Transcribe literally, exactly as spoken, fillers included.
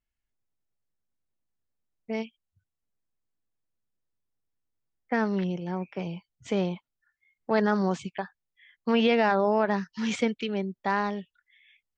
Ok. Camila, ok. Sí, buena música. Muy llegadora, muy sentimental.